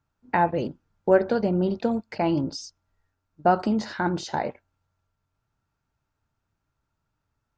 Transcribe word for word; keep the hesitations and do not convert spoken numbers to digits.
Abbey, Puerto de Milton Keynes, Buckinghamshire.